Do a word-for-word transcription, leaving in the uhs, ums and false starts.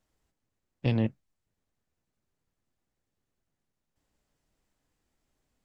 En el-